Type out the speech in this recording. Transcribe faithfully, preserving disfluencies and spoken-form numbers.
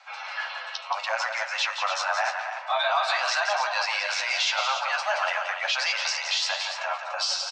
Hogyha ez a kérdés, akkor a zene. Az, hogy a zene vagy az érzés, az amúgy ez nagyon érdekes, az érzés szerintem. Ez